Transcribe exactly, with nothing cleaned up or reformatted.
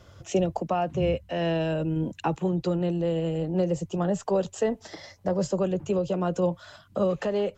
occupate ehm, appunto nelle, nelle settimane scorse da questo collettivo chiamato uh, Calais